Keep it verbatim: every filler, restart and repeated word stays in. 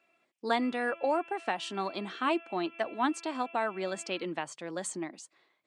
lender, or professional in High Point that wants to help our real estate investor listeners.